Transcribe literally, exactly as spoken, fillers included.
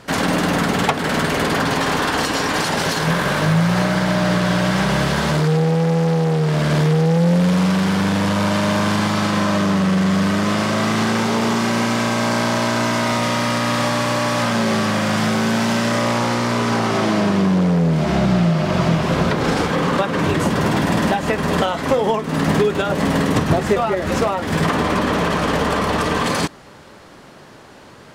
Work good, huh? That's this it one, here. This one.